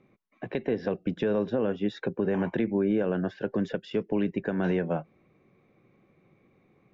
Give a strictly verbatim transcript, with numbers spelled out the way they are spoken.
Aquest és el pitjor dels elogis que podem atribuir a la nostra concepció política medieval.